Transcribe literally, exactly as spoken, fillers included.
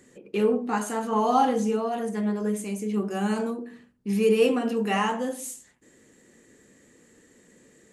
Eu passava horas e horas da minha adolescência jogando, virei madrugadas.